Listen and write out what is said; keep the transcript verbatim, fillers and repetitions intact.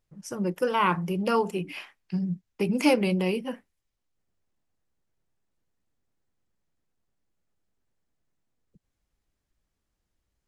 xong rồi cứ làm đến đâu thì ừ, tính thêm đến đấy thôi.